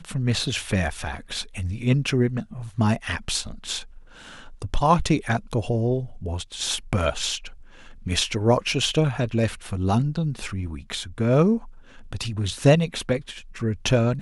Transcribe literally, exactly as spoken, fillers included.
from Missus Fairfax in the interim of my absence. The party at the Hall was dispersed. Mister Rochester had left for London three weeks ago, but he was then expected to return